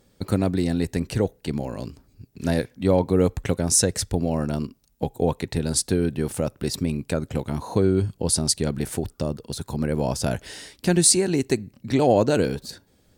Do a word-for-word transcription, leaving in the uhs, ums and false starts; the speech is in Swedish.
kunna bli en liten krock imorgon. När jag går upp klockan sex på morgonen och åker till en studio för att bli sminkad klockan sju och sen ska jag bli fotad och så kommer det vara så här: kan du se lite gladare ut?